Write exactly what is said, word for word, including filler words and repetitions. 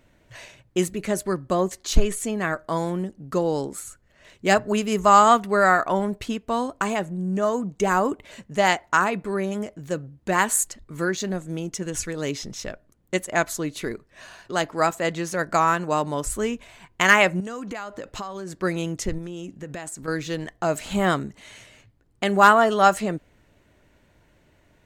is because we're both chasing our own goals. Yep, we've evolved. We're our own people. I have no doubt that I bring the best version of me to this relationship. It's absolutely true. Like rough edges are gone, well, mostly. And I have no doubt that Paul is bringing to me the best version of him. And while I love him,